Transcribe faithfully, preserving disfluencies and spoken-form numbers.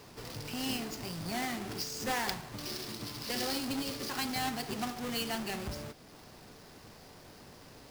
Hence, ayan, isa. Dalawa yung binigay ko sa kanya, ba't ibang kulay lang guys?